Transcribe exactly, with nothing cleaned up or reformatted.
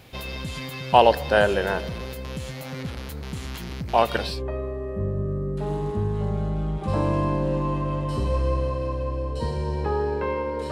aloitteellinen, aggressiivinen.